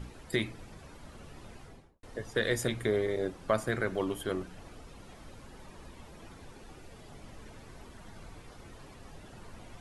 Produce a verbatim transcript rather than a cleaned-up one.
Sí, ese es el que pasa y revoluciona.